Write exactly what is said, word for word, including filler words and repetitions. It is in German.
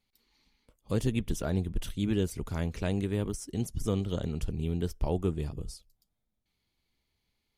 Heute gibt es einige Betriebe des lokalen Kleingewerbes, insbesondere ein Unternehmen des Baugewerbes.